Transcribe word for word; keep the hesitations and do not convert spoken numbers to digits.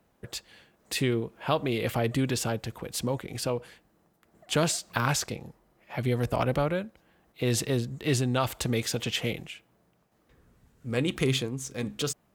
to help me if I do decide to quit smoking. So just asking, have you ever thought about it, is is is enough to make such a change. Many patients, and just